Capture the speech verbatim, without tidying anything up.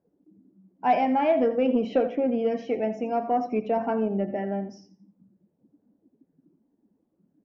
I admire the way he showed true leadership when Singapore's future hung in the balance.